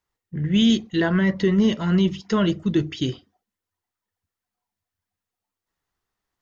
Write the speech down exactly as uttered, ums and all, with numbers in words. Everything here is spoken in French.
Lui la maintenait en évitant les coups de pied.